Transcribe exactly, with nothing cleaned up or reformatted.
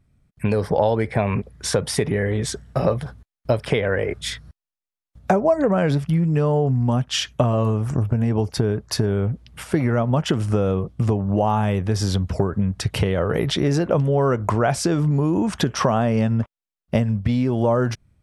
and those will all become subsidiaries of of K R H. I wonder, Myers, if you know much of, or been able to to figure out much of the the why this is important to K R H. Is it a more aggressive move to try and and be large